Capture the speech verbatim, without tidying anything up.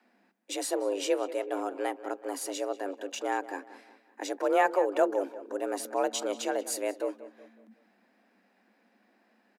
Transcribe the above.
Že se můj život jednoho dne protne se životem tučňáka a že po nějakou dobu budeme společně čelit světu,